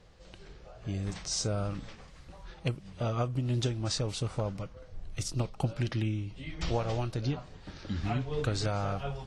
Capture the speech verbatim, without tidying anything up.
Yeah, it's. Uh, uh, I've been enjoying myself so far, but it's not completely what I wanted yet. Because mm-hmm. uh,